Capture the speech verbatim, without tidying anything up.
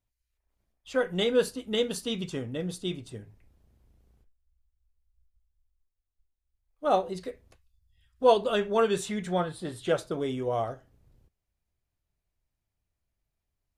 Sure. Name a name a Stevie tune. Name a Stevie tune. Well, he's good. Well, one of his huge ones is "Just the Way You Are."